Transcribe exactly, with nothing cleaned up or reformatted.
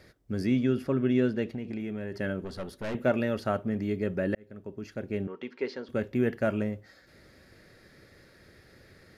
मज़ीद useful videos देखने के लिए मेरे चैनल को सब्सक्राइब कर लें और साथ में दिए गए बेल आइकन को पुश करके नोटिफिकेशंस को एक्टिवेट कर लें।